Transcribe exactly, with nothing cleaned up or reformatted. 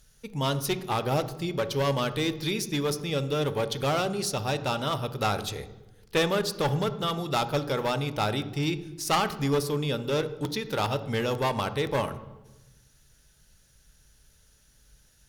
એક માનસિક આઘાતથી બચવા માટે ત્રીસ દિવસની અંદર વચગાળાની સહાયતાના હકદાર છે તેમજ તહોમતનામું દાખલ કરવાની તારીખથી સાઠ દિવસોની અંદર ઉચિત રાહત મેળવવા માટે પણ